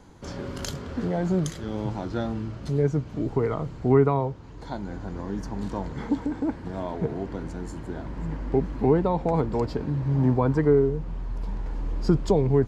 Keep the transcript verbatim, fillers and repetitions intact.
应该是有好像应该是不会啦，不会到看人很容易冲动。没有，我我本身是这样子，不不会到花很多钱。你玩这个是中会